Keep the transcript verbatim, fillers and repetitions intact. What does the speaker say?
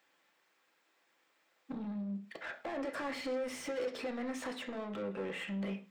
Hmm. Ben de karşı cinsi eklemenin saçma olduğu görüşündeyim.